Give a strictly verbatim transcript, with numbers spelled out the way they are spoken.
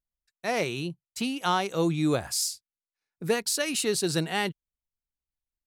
A. T I O U S. Vexatious is an adjective